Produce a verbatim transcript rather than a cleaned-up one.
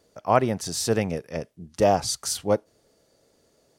audience is sitting at, at desks. What